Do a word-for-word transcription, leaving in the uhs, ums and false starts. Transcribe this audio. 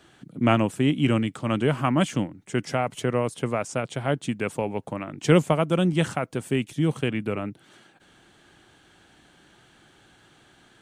منافع ایرانی کانادایی همشون، چه چپ چه راست چه وسط چه هر چی دفاع بکنن؟ چرا فقط دارن یه خط فکری و خیلی دارن